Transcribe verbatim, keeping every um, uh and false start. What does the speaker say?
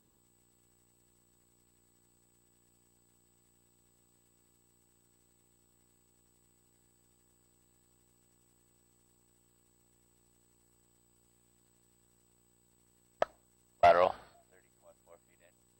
Lateral, thirty point four feet in.